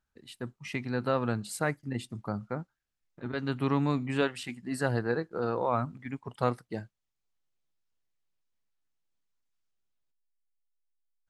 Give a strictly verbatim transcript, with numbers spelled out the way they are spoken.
İşte bu şekilde davranınca sakinleştim kanka. E, ben de durumu güzel bir şekilde izah ederek e, o an günü kurtardık yani.